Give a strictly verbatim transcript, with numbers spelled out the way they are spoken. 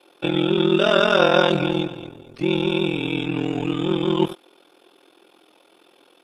لله الدين